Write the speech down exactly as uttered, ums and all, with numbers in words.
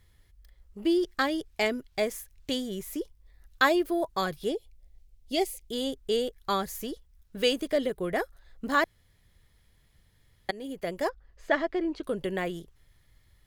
BIMS TEC, IORA, ఎస్ఎఎఆర్సి వేదికల్లో కూడా Bharat China సన్నిహితంగా సహకరించుకుంటున్నాయి.